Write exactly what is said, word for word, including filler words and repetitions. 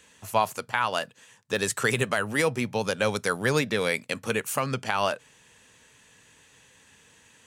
off the palette that is created by real people that know what they're really doing and put it from the palette.